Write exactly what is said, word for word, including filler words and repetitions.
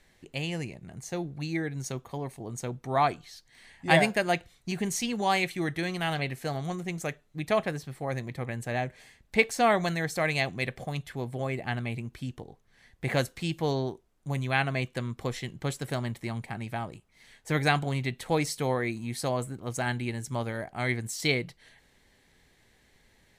alien and so weird and so colorful and so bright. Yeah. I think that, like, you can see why if you were doing an animated film, and one of the things, like, we talked about this before, I think we talked about Inside Out, Pixar, when they were starting out, made a point to avoid animating people, because people, when you animate them, push in, push the film into the uncanny valley. So, for example, when you did Toy Story, you saw as little as Andy and his mother, or even Sid,